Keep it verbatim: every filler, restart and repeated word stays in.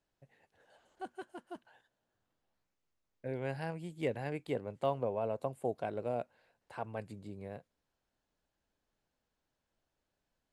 เออมันห้ามขี้เกียจห้ามขี้เกียจมันต้องแบบว่าเราต้องโฟกัสแล้วก็ทำมันจริงๆนะ